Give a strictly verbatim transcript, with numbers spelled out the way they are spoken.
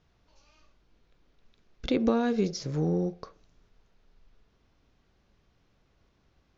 прибавить звук